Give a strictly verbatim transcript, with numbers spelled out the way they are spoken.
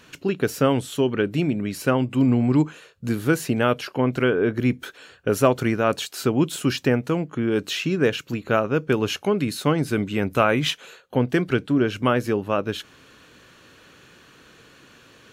Explicação sobre a diminuição do número de vacinados contra a gripe. As autoridades de saúde sustentam que a descida é explicada pelas condições ambientais com temperaturas mais elevadas.